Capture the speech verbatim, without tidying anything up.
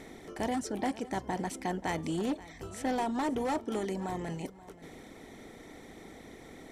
bakar yang sudah kita panaskan tadi selama dua puluh lima menit.